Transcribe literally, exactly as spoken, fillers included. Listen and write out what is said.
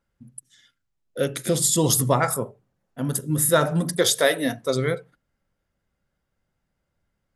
eh, com aqueles tijolos de barro. É uma, uma cidade muito castanha, estás a ver?